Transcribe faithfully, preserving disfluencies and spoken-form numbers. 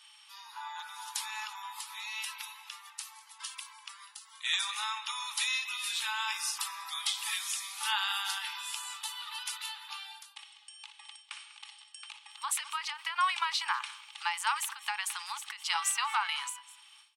Eu não duvido, já escuto os teus sinais. Você pode até não imaginar, mas ao escutar essa música de Alceu Valença,